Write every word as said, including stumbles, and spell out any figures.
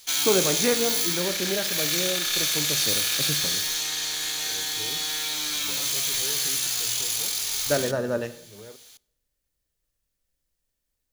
Todo Evangelion y luego te miras Evangelion tres punto cero. Eso es todo. Ok. Ya, entonces voy a seguir tu consejo. Dale, dale, dale.